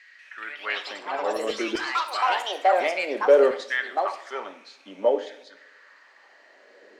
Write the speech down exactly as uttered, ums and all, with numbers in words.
Good way of thinking. What we're going to do this. Gaining a better feelings, emotions.